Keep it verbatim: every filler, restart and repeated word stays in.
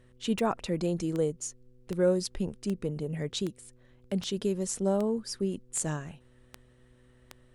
She dropped her dainty lids. The rose pink deepened in her cheeks, and she gave a slow, sweet sigh.